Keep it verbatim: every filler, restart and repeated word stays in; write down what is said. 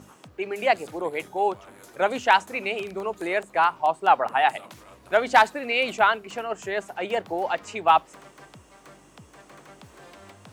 Team India के पूर्व head coach Ravi Shastri ने इन दोनों प्लेयर्स का हौसला बढ़ाया है। रवि शास्त्री ने ईशान किशन और श्रेयस अय्यर को अच्छी वापसी